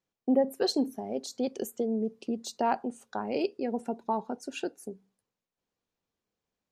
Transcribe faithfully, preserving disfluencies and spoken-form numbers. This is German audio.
In der Zwischenzeit steht es den Mitgliedstaaten frei, ihre Verbraucher zu schützen.